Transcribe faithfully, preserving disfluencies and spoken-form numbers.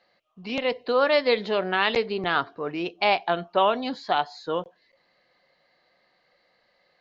Direttore del Giornale di Napoli è Antonio Sasso.